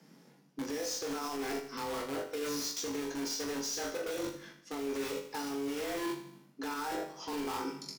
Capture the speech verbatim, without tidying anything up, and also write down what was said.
This development, however, is to be considered separately from the Elamian god Honban.